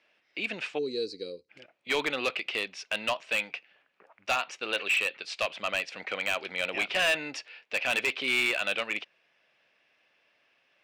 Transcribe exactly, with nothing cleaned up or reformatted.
even four years ago, yeah. you're going to look at kids and not think, that's the little shit that stops my mates from coming out with me on a yeah. weekend. They're kind of icky, and I don't really...